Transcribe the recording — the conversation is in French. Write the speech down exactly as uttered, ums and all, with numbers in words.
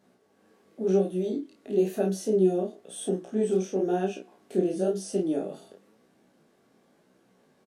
Aujourd'hui, les femmes seniors sont plus au chômage que les hommes seniors.